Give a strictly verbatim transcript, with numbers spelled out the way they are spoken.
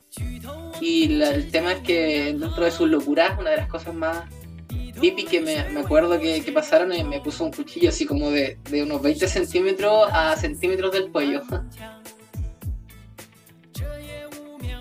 Y la, el tema es que dentro de sus locuras, una de las cosas más creepy que me, me acuerdo que, que pasaron, y me puso un cuchillo así como de, de unos veinte centímetros a centímetros del cuello.